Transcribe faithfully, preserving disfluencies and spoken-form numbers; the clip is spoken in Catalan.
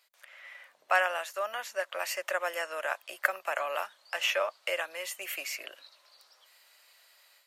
Per a les dones de classe treballadora i camperola, això era més difícil.